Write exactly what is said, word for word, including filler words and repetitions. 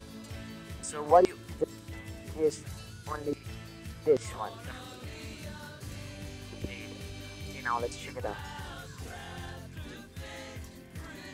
So why is only this one? Okay, now let's check it out.